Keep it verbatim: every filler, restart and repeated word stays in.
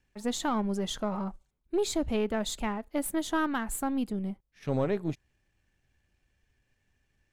ورزش آموزشگاه ها. میشه پیداش کرد. اسمشو هم مهسا میدونه. شماره گوش